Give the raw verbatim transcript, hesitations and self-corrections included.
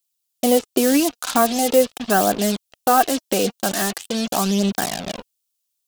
In his theory of cognitive development, thought is based on actions on the environment.